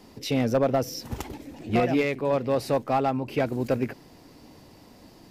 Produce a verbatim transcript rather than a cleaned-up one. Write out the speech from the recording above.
अच्छे हैं, जबरदस्त। ये जी एक और दोस्तों काला मुखिया कबूतर दिखा